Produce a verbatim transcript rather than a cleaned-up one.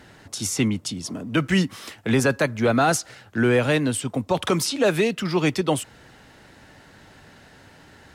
Antisémitisme. Depuis les attaques du Hamas, le R N se comporte comme s'il avait toujours été dans